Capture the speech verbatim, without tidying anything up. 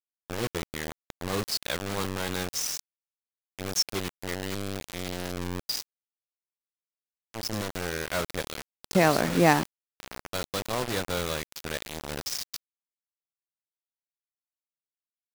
living here. Most everyone minus I guess Katy Perry and who's another oh Taylor. Taylor, yeah. But like all the other like sort of A-list